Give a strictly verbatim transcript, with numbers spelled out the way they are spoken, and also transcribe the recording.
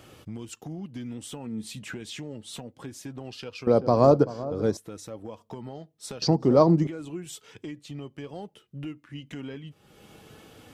Moscou, dénonçant une situation sans précédent, cherche la parade. Reste à savoir comment, sachant que l'arme du gaz russe est inopérante depuis que la Lituanie